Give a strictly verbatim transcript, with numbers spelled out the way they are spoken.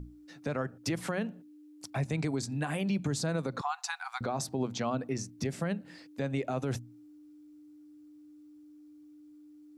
that are different. I think it was ninety percent of the content of the Gospel of John is different than the other